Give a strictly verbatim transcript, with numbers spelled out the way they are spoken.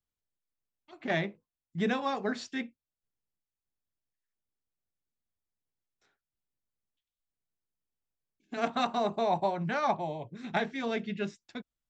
Okay. You know what? We're stick. Oh no. I feel like you just took